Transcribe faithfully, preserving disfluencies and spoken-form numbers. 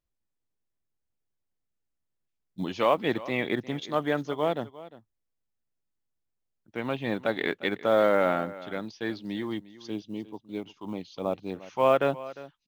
Jovem, ele tem, ele tem vinte e nove anos agora. Então imagina, ele tá, ele tá tirando seis mil e seis mil e poucos euros por mês de salário dele. Fora